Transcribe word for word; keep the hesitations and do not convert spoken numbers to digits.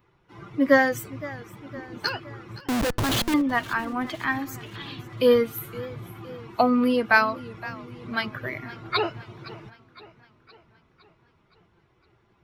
Because, because, because, because the question that I want to ask is only about my career.